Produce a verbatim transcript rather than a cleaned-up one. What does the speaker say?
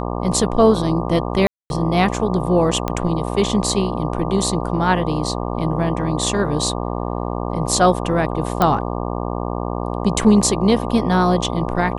and supposing that there is a natural divorce between efficiency in producing commodities and rendering service and self-directive thought, between significant knowledge and practice